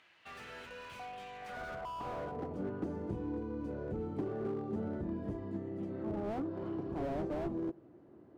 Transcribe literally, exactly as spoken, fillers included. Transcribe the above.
Halo? Halo, Bang.